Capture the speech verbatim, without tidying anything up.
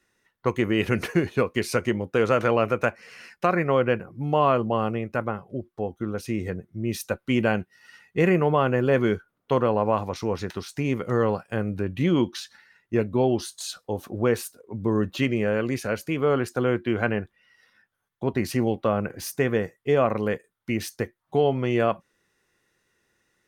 toki viihdyn New Yorkissakin, mutta jos ajatellaan tätä tarinoiden maailmaa, niin tämä uppoo kyllä siihen, mistä pidän. Erinomainen levy, todella vahva suositus, Steve Earle and the Dukes ja Ghosts of West Virginia, ja lisää Steve Earlestä löytyy hänen kotisivultaan steve earle piste com, ja